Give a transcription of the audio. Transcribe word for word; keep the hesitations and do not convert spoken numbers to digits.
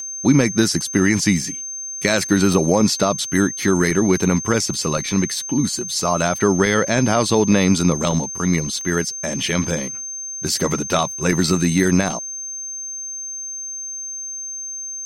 we make this experience easy. Caskers is a one-stop spirit curator with an impressive selection of exclusive, sought-after, rare, and household names in the realm of premium spirits and champagne. Discover the top flavors of the year now.